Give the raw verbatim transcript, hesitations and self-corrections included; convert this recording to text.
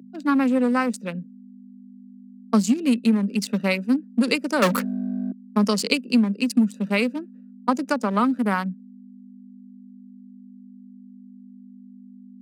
eens naar mij zullen luisteren. Als jullie iemand iets vergeven, doe ik het ook. Want als ik iemand iets moest vergeven, had ik dat al lang gedaan.